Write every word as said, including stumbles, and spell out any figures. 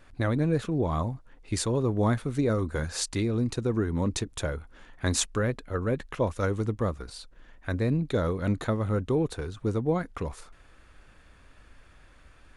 Now in a little while he saw the wife of the ogre steal into the room on tiptoe, and spread a red cloth over the brothers, and then go and cover her daughters with a white cloth.